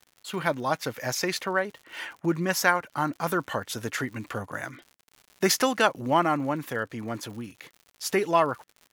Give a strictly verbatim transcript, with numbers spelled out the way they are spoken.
who had lots of essays to write would miss out on other parts of the treatment program. They still got one-on-one therapy once a week. State law required